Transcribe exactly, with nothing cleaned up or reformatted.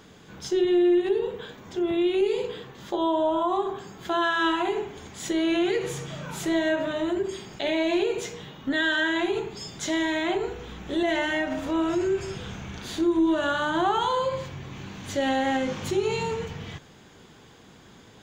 two, three, four, five, six, seven, eight, nine, ten, eleven, twelve, thirteen,